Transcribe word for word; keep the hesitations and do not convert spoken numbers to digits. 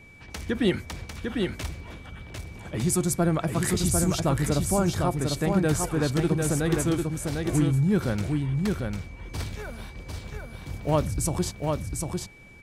Gib ihm. Gib ihm. Ey, hier sollte es bei dem einfach richtig zuschlagen mit seiner vollen Kraft. Ich denke, der würde doch Mister Negative ruinieren. Ruinieren. Oh, das ist auch richtig. Oh, das ist auch richtig.